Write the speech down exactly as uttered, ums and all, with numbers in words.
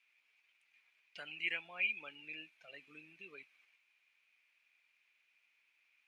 தந்திரமாய் மண்ணில் தலைகுனிந்து வைத்த